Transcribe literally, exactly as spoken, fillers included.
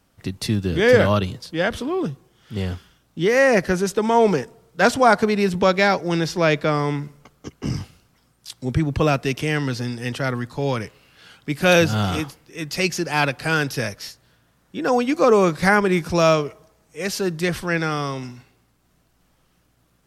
to the, yeah. to the audience. Yeah, absolutely. Yeah. Yeah, because it's the moment. That's why comedians bug out when it's like um, when people pull out their cameras and, and try to record it. Because ah. it it takes it out of context. You know, when you go to a comedy club, it's a different um